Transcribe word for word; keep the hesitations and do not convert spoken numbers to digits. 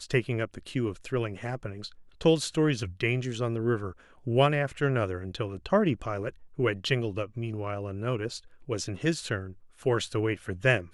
taking up the queue of thrilling happenings, told stories of dangers on the river, one after another, until the tardy pilot, who had jingled up meanwhile unnoticed, was in his turn forced to wait for them